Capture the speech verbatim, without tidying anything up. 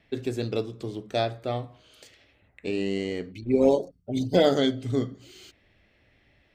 perché sembra tutto su carta e bio.